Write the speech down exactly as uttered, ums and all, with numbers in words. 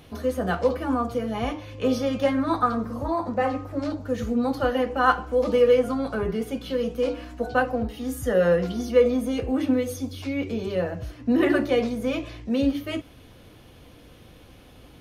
Ça n'a aucun intérêt. Et j'ai également un grand balcon que je vous montrerai pas pour des raisons euh, de sécurité, pour pas qu'on puisse euh, visualiser où je me situe et euh, me localiser, mais il fait